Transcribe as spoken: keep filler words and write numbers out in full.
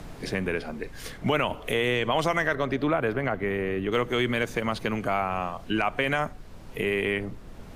que sea interesante. Bueno, eh, vamos a arrancar con titulares. Venga, que yo creo que hoy merece más que nunca la pena. Eh,